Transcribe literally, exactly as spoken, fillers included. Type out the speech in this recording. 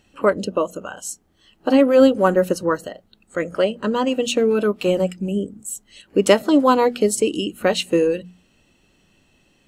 important to both of us. But I really wonder if it's worth it. Frankly, I'm not even sure what organic means. We definitely want our kids to eat fresh food.